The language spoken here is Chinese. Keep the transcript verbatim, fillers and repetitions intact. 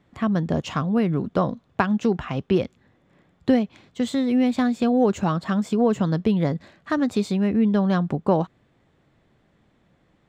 他们的肠胃蠕动，帮助排便。对，就是因为像一些卧床长期卧床的病人，他们其实因为运动量不够，